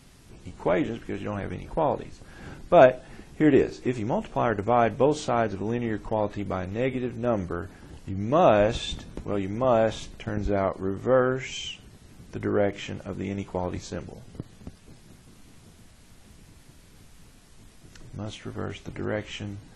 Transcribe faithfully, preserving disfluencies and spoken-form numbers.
equations because you don't have inequalities. But here it is. If you multiply or divide both sides of a linear equality by a negative number, you must, well, you must, turns out, reverse the direction of the inequality symbol. Must reverse the direction